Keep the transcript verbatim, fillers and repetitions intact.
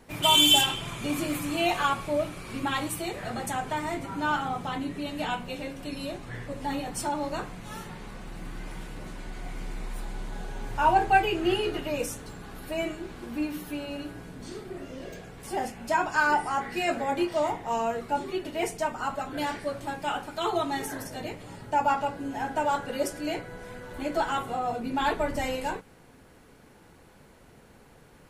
From the disease, ये आपको बीमारी से बचाता है। जितना पानी पिएंगे आपके हेल्थ के लिए उतना ही अच्छा होगा। Our body need rest when we feel stress. जब आप आपके बॉडी को और कंप्लीट रेस्ट, जब आप अपने आप को थका थका हुआ महसूस करें तब आप तब आप रेस्ट लें, नहीं तो आप बीमार पड़ जाइएगा।